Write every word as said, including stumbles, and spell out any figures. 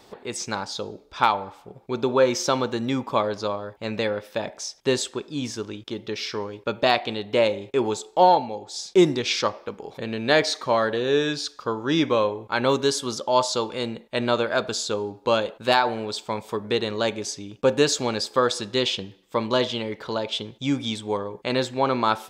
it's not so powerful. With the way some of the new cards are and their effects, this would easily get destroyed. But back in the day, it was almost indestructible. And the next card is Kuriboh. I know this was also in another episode, but that one was from Forbidden Legacy. But this one is first edition from Legendary Collection Yugi's World, and it's one of my